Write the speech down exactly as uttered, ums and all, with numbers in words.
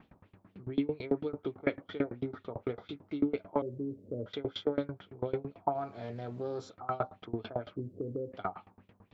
being able to capture this complexity, all these perceptions going on enables us to have richer data.